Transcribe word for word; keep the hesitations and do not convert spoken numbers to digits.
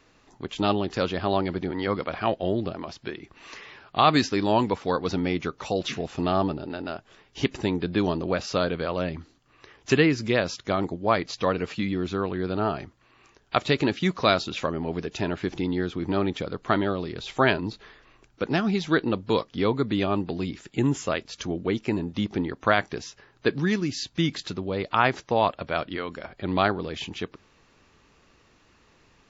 which not only tells you how long I've been doing yoga, but how old I must be. Obviously, long before it was a major cultural phenomenon and a hip thing to do on the west side of L A. Today's guest, Ganga White, started a few years earlier than I. I've taken a few classes from him over the ten or fifteen years we've known each other, primarily as friends, but now he's written a book, Yoga Beyond Belief, Insights to Awaken and Deepen Your Practice, that really speaks to the way I've thought about yoga and my relationship.